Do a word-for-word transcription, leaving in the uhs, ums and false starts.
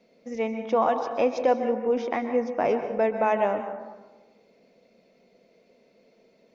President George H W Bush and his wife Barbara.